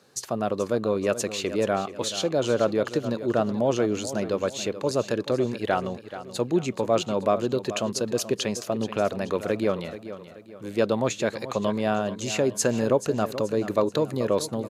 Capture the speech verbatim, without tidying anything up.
Bezpieczeństwa Narodowego Jacek Siewiera ostrzega, że radioaktywny uran może już znajdować się poza terytorium Iranu, co budzi poważne obawy dotyczące bezpieczeństwa nuklearnego w regionie. W wiadomościach Ekonomia dzisiaj ceny ropy naftowej gwałtownie rosną